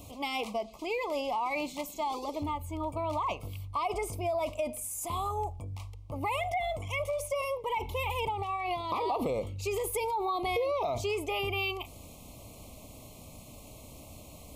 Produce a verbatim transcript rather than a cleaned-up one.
night, but clearly Ari's just uh, living that single girl life. I just feel like it's so random, interesting, but I can't hate on Ariana. I love it. She's a single woman. Yeah. She's dating.